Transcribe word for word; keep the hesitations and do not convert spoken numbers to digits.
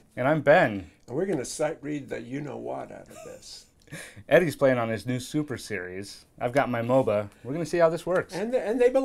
And I'm Ben. And we're going to sight read the you-know-what out of this. Eddie's playing on his new Super Series. I've got my MOBA. We're going to see how this works. And, the, and they